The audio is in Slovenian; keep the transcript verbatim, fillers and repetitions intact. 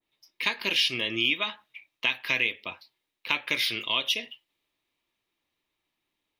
Kakršna njiva, taka repa. Kakršen oče,